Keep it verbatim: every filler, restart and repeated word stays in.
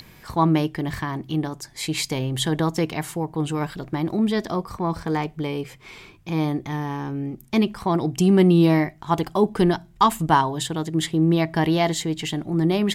gewoon mee kunnen gaan in dat systeem. Zodat ik ervoor kon zorgen dat mijn omzet ook gewoon gelijk bleef. En, um, en ik gewoon op die manier had ik ook kunnen afbouwen. Zodat ik misschien meer carrière switchers en ondernemers